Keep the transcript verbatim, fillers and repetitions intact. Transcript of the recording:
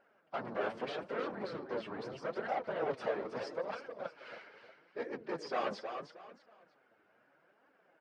I'm wolfish if there are reasons, there's reasons that they're happening. I will tell you this stuff. It, it, it sounds